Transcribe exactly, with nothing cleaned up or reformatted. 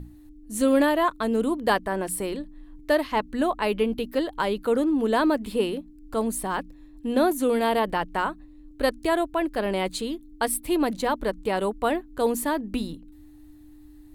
जुळणारा अनुरूप दाता नसेल, तर हॅप्लोआयडेंटिकल आईकडून मुलामध्ये कंसात न जुळणारा दाता प्रत्यारोपण करण्याची अस्थिमज्जा प्रत्यारोपण कंसात बी.